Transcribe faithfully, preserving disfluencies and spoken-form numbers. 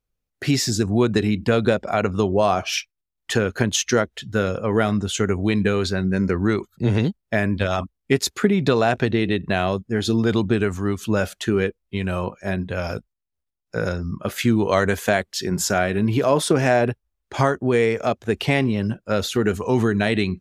pieces of wood that he dug up out of the wash to construct the around the sort of windows and then the roof. Mm-hmm. And um, it's pretty dilapidated now. There's a little bit of roof left to it, you know, and uh, um, a few artifacts inside. And he also had partway up the canyon a sort of overnighting